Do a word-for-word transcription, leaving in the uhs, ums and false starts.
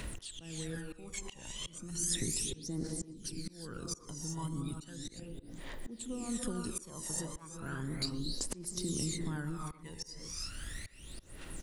by way of portraiture is necessary to present the explorers of the modern utopia, which will unfold itself as a background to these two inquiring figures.